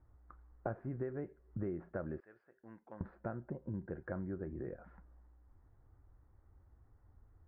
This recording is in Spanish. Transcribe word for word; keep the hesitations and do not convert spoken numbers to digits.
Así debe de establecerse un constante intercambio de ideas.